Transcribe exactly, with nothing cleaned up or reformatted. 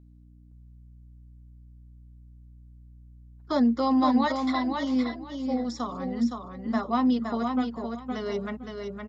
ส่วนตัวมองว่าถ้าดีครูสอนแบบว่ามีโค้ชประกบเลยมันเลยมัน